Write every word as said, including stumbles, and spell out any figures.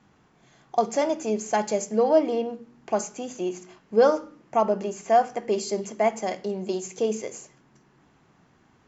alternatives such as lower limb prosthesis will probably serve the patient better in these cases